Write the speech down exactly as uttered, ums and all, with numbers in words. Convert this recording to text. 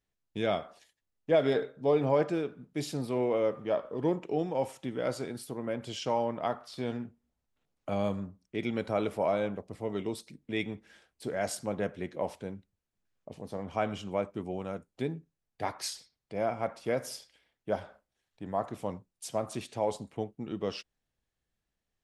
Ja. Ja, wir wollen heute ein bisschen so äh, ja, rundum auf diverse Instrumente schauen, Aktien, ähm, Edelmetalle vor allem. Doch bevor wir loslegen, zuerst mal der Blick auf den, auf unseren heimischen Waldbewohner, den DAX. Der hat jetzt ja die Marke von zwanzigtausend Punkten überschritten.